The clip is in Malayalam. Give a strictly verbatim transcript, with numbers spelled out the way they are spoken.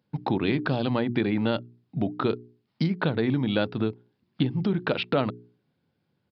കുറേ കാലമായി തിരയുന്ന ബുക്ക് ഈ കടയിലും ഇല്ലാത്തത് എന്തൊരു കഷ്ടാണ്.